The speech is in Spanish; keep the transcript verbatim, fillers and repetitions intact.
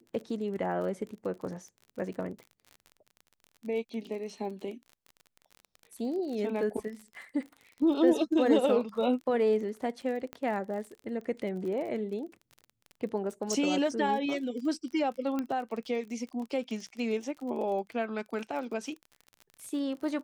equilibrado, ese tipo de cosas, básicamente. Ve, qué interesante. Sí, Suena cool. entonces, entonces por La eso, verdad. por eso está chévere que hagas lo que te envié, el link, que pongas como Sí, toda lo tu estaba info. viendo. Justo te iba a preguntar porque dice como que hay que inscribirse, como crear una cuenta o algo así. Sí, pues yo